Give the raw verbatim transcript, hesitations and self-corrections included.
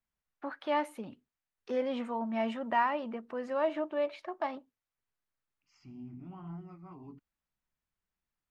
Porque assim, eles vão me ajudar e depois eu ajudo eles também. Sim, uma mão lava a outra.